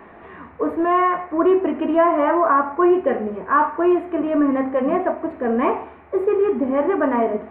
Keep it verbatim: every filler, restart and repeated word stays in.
उसमें पूरी प्रक्रिया है वो आपको ही करनी है, आपको ही इसके लिए मेहनत करनी है, सब कुछ करना है, इसीलिए धैर्य बनाए रखिए।